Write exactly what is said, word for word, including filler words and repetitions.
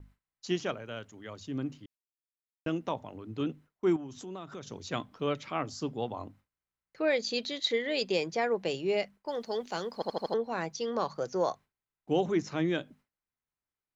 接下来的主要新闻题：登到访伦敦，会晤苏纳克首相和查尔斯国王。土耳其支持瑞典加入北约，共同反恐深化经贸合作。国会参院